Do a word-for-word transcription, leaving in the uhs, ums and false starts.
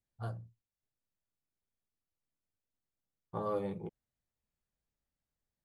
اه. آه، يعني